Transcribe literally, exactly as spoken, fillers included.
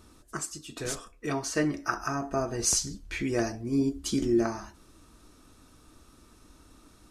Instituteur et enseigne à Haapavesi puis à Nihitila.